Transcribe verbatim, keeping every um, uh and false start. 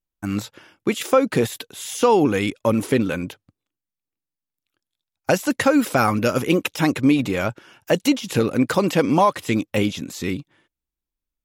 which focused solely on Finland. As the co-founder of Ink Tank Media, a digital and content marketing agency,